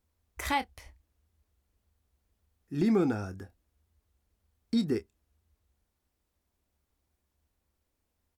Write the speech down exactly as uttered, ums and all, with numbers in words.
Crêpes. Limonade. Idée.